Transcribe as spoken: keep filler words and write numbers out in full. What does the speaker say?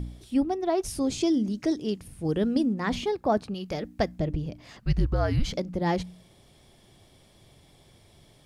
Human rights social legal aid forum में national coordinator पद पर भी है। विदर्भ आयुष अंतर्राष्ट्रीय